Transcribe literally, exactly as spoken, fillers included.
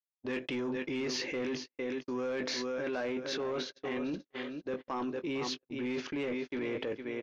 The tube is held towards the light source and the pump is briefly activated.